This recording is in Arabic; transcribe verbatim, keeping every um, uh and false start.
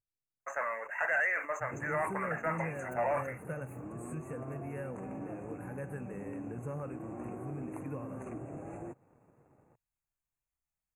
مثلا ودي حاجه عيب مثلا، دي زمان كنا وسيلة بنشتغل الدنيا كموسيقارات. اختلفت، السوشيال ميديا وال- والحاجات اللي, اللي ظهرت والتليفون اللي في ايده على طول.